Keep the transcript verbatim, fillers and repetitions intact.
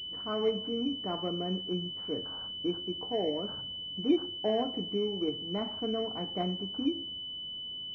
encouraging government interest is because this all to do with national identity,